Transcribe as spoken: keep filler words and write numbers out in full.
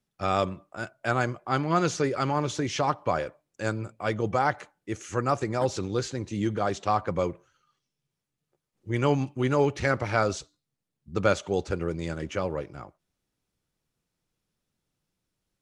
Um, and I'm, I'm honestly, I'm honestly shocked by it. And I go back, if for nothing else, and listening to you guys talk about, we know, we know Tampa has the best goaltender in the N H L right now.